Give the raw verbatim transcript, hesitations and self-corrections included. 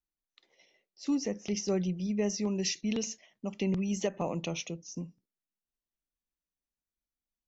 Zusätzlich soll die Wii-Version des Spieles noch den Wii Zapper unterstützen.